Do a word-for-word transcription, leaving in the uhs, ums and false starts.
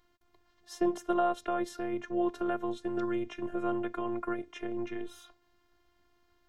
Since the last ice age, water levels in the region have undergone great changes.